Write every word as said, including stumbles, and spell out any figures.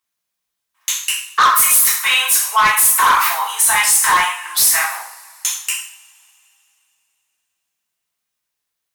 I'm going to paint white star for inside sky blue circle.